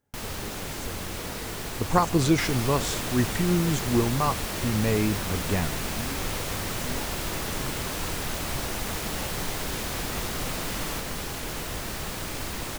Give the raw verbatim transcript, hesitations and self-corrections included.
The proposition thus refused will not be made again.